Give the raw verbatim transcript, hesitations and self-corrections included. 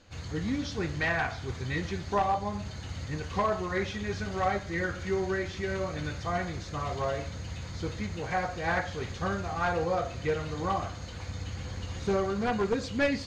are usually masked with an engine problem, and the carburation isn't right, the air-fuel ratio, and the timing's not right. So people have to actually turn the idle up to get them to run. So remember, this may